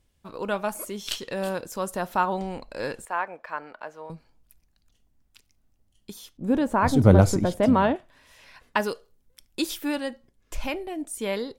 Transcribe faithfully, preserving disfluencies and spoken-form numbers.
oder was ich äh, so aus der Erfahrung äh, sagen kann. Also ich würde sagen, zum Beispiel bei Semmel, also ich würde tendenziell